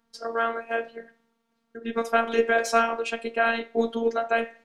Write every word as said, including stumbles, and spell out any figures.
around the head here. Puis votre faire de l'épaisseur de chaque écaille autour de la tête.